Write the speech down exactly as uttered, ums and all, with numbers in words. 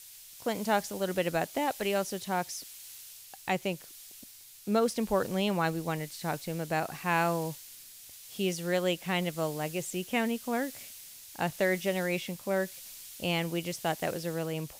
Clinton talks a little bit about that, but he also talks, I think, most importantly, and why we wanted to talk to him, about how he's really kind of a legacy county clerk, a third-generation clerk, and we just thought that was a really imp-